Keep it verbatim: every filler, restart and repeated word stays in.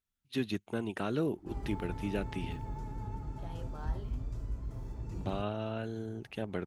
जो जितना निकालो उतनी बढ़ती जाती है। क्या ये बाल है? बाल क्या बढ़